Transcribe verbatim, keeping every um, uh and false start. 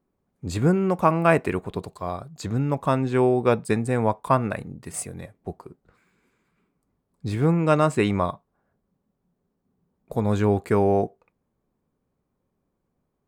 自分の考えてることとか、自分の感情が全然わかんないんですよね、僕。自分がなぜ今、この状況